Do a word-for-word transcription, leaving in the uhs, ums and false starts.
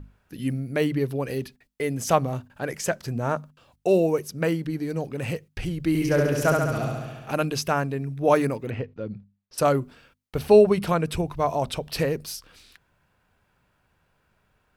that you maybe have wanted in summer and accepting that, or it's maybe that you're not going to hit P Bs over December and understanding why you're not going to hit them. So before we kind of talk about our top tips,